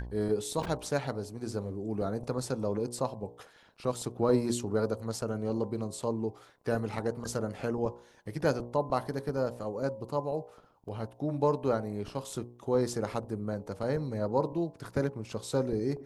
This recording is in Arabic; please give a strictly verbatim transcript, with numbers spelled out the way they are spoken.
آه، الصاحب ساحب يا زميلي زي ما بيقولوا. يعني انت مثلا لو لقيت صاحبك شخص كويس وبياخدك مثلا يلا بينا نصله، تعمل حاجات مثلا حلوة، اكيد هتتطبع كده كده في اوقات بطبعه، وهتكون برضو يعني شخص كويس الى حد ما. انت فاهم، هي برضو بتختلف من شخصية لايه